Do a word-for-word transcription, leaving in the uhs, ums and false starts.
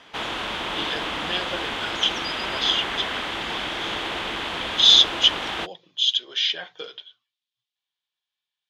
He had never imagined the questions about life of such importance to a shepherd.